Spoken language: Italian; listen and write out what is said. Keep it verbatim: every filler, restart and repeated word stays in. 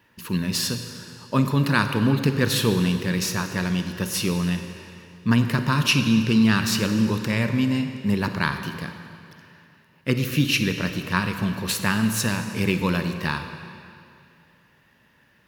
mindfulness ho incontrato molte persone interessate alla meditazione, ma incapaci di impegnarsi a lungo termine nella pratica. È difficile praticare con costanza e regolarità.